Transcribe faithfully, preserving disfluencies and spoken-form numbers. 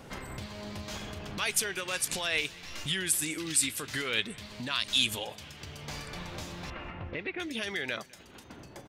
My turn to let's play use the Uzi for good, not evil. Maybe come behind me or no?